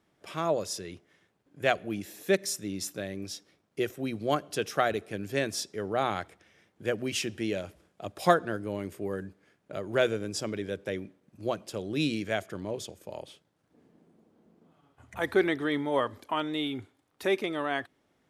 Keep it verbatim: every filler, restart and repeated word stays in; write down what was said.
policy that we fix these things if we want to try to convince Iraq that we should be a, a partner going forward uh, rather than somebody that they want to leave after Mosul falls. I couldn't agree more. On the taking Iraq,